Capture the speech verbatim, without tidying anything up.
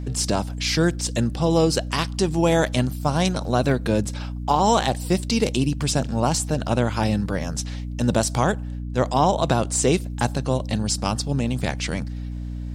stuff, shirts and polos, activewear, and fine leather goods, all at fifty to eighty percent less than other high-end brands. And the best part? They're all about safe, ethical, and responsible manufacturing.